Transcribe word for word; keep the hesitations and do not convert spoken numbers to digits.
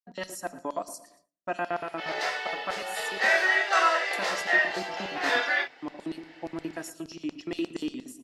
dessa voz para aparecer uma comunicação de, de meio dele, assim.